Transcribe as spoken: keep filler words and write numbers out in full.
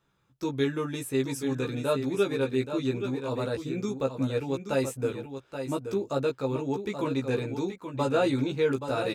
ಮತ್ತು ಬೆಳ್ಳುಳ್ಳಿ ಸೇವಿಸುವುದರಿಂದ ದೂರವಿರಬೇಕು ಎಂದು ಅವರ ಹಿಂದೂ ಪತ್ನಿಯರು ಒತ್ತಾಯಿಸಿದರು ಮತ್ತು ಅದಕ್ಕವರು ಒಪ್ಪಿಕೊಂಡಿದ್ದರೆಂದು ಬದಾಯುನಿ ಹೇಳುತ್ತಾರೆ.